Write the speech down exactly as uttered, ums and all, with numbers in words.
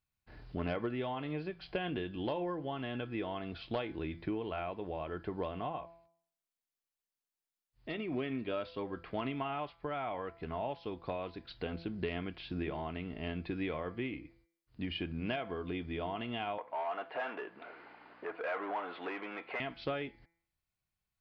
Whenever the awning is extended, lower one end of the awning slightly to allow the water to run off. Any wind gusts over twenty miles per hour can also cause extensive damage to the awning and to the R V. You should never leave the awning out unattended. If everyone is leaving the campsite,